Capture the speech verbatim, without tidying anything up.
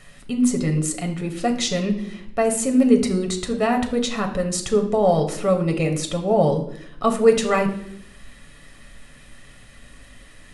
incidence and reflection by similitude to that which happens to a ball thrown against a wall, of which right